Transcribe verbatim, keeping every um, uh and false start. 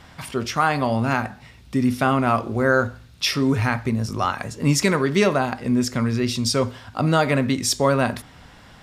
after trying all that, did he found out where true happiness lies. And he's going to reveal that in this conversation, so I'm not going to be spoil that